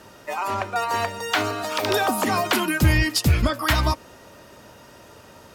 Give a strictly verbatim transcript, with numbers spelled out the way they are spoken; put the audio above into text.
Let's go to the beach. Make we have a